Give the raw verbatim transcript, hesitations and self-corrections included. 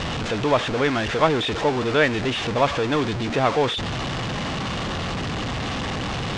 tuvastada võimalikke kahjusid, koguda tõendeid, esitada vastavaid nõudeid ning teha koos